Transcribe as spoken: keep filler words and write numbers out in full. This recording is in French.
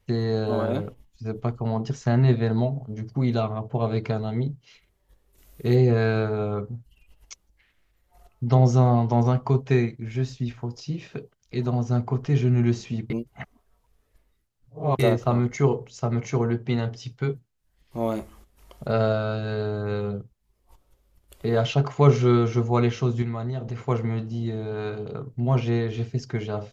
C'est, euh, Ouais. je sais pas comment dire, c'est un événement. Du coup, il a un rapport avec un ami. Et euh, dans un, dans un côté, je suis fautif et dans un côté, je ne le suis pas. Mm. Et ça D'accord. me tue, ça me tue le pin un petit peu. Ouais. Euh, et à chaque fois, je, je vois les choses d'une manière. Des fois, je me dis, euh, moi, j'ai, j'ai fait ce que j'ai à